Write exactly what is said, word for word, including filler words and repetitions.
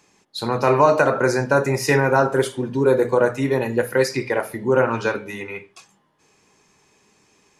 Sono talvolta rappresentati insieme ad altre sculture decorative negli affreschi che raffigurano giardini.